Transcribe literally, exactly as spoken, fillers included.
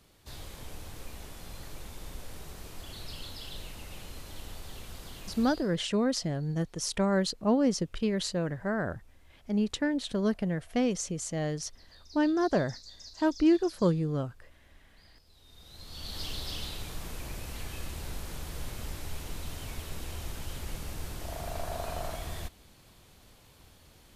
His mother assures him that the stars always appear so to her, and he turns to look in her face. He says, "Why, Mother, how beautiful you look."